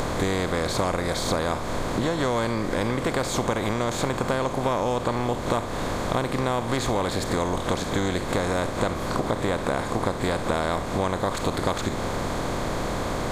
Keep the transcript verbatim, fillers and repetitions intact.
T V-sarjassa. Ja, ja joo, en, en mitenkään superinnoissani tätä elokuvaa oota, mutta ainakin nämä on visuaalisesti ollut tosi tyylikkäitä, että kuka tietää, kuka tietää. Ja vuonna kaksituhattakaksikymmentä